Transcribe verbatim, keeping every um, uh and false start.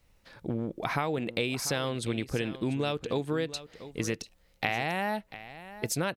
How an A sounds when you put an umlaut over it. Is it a? It's not